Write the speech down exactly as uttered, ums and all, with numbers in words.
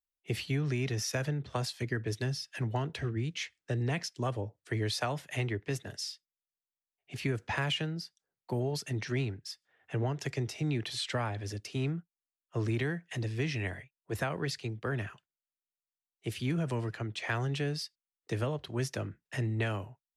If you lead a seven-plus figure business and want to reach the next level for yourself and your business. If you have passions, goals, and dreams and want to continue to strive as a team, a leader, and a visionary without risking burnout. If you have overcome challenges, developed wisdom, and know